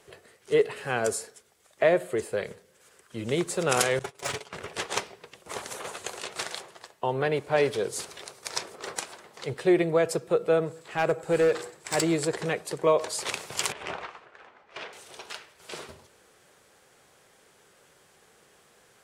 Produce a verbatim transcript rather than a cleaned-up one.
It has everything you need to know on many pages, including where to put them, how to put it, how to use the connector blocks.